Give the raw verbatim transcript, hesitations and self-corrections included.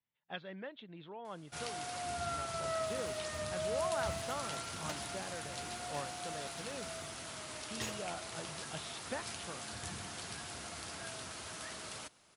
As I mentioned, these are all on utilities. As we're all outside on Saturday or Sunday afternoon, he, uh, a, a spectrum